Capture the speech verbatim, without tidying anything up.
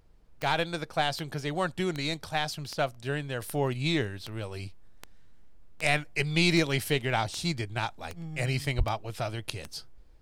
got into the classroom because they weren't doing the in-classroom stuff during their four years, really, and immediately figured out she did not like mm. anything about with other kids.